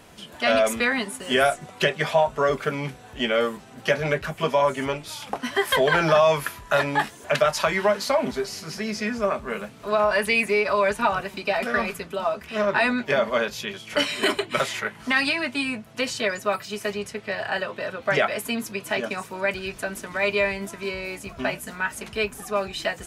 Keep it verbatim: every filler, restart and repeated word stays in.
Gain um, experiences. Yeah, get your heart broken, you know, get in a couple of arguments, fall in love, and, and that's how you write songs. It's as easy as that, really. Well, as easy or as hard if you get a yeah. creative blog. Yeah, um, yeah well, it's, it's true. Yeah, that's true. Now, you with you this year as well, because you said you took a, a little bit of a break, yeah. but it seems to be taking yeah. off already. You've done some radio interviews, you've played mm. some massive gigs as well. You shared the